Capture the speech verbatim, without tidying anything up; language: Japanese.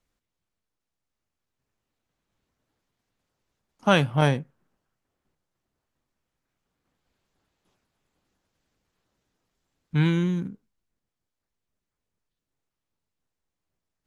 はいはい。うーん。